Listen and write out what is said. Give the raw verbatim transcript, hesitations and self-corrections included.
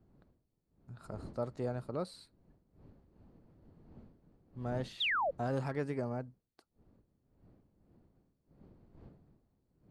اخترت يعني خلاص. ماشي. هل الحاجة دي جماد؟